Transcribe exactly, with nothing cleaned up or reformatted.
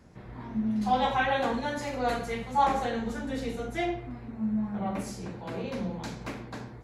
음. 전혀 관련이 없는 친구였지. 부사로서는 무슨 뜻이 있었지? 음. 그렇지. 거의 뭐만.